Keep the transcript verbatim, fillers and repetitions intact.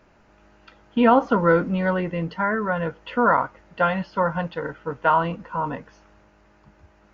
He also wrote nearly the entire run of Turok: Dinosaur Hunter for Valiant Comics.